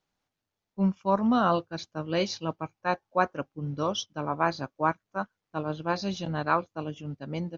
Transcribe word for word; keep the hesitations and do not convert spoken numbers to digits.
Conforme al que estableix l'apartat quatre punt dos de la base quarta de les Bases Generals de l'Ajuntament de